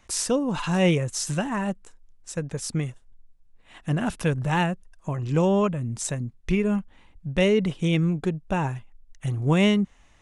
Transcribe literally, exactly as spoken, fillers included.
"So high as that," said the smith. And after that our Lord and Saint Peter bade him good-bye, and went